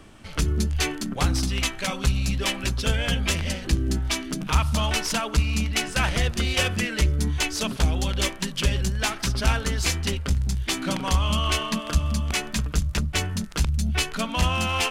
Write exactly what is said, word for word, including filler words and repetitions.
One stick of weed only turn me head. Half ounce of weed is a heavy, heavy lick. So forward up the dreadlocks chalice stick. Come on, come on.